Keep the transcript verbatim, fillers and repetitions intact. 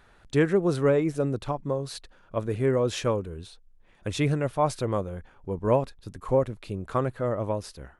Deirdre was raised on the topmost of the hero's shoulders, and she and her foster mother were brought to the court of King Connachar of Ulster.